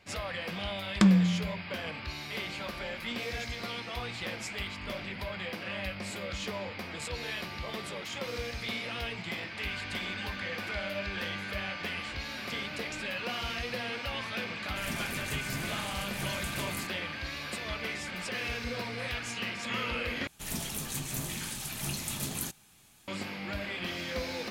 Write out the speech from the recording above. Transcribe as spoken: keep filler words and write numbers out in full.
Sag einmal meine Schuppen, ich hoffe wir stören euch jetzt nicht und die wollen nicht zur Show. Gesungen und so schön wie ein Gedicht, die Mucke völlig fertig. Die Texte leiden noch im Keim, was der nächsten Plan euch trotzdem zur nächsten Sendung herzlich willkommen.